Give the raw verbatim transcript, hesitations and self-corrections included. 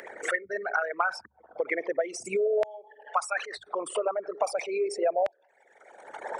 ofenden además, porque en este país sí hubo pasajes con solamente el pasaje ida y se llamó